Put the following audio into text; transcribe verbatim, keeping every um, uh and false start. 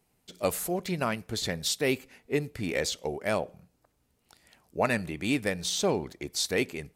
a forty-nine percent stake in P S O L. one M D B then sold its stake in